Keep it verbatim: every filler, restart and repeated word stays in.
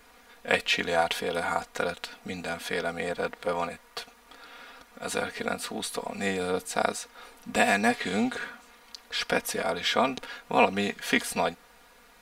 egy csiliárdféle hátteret mindenféle méretben van itt ezerkilencszázhúsztól négyezer-ötszáz, de nekünk speciálisan valami fix nagy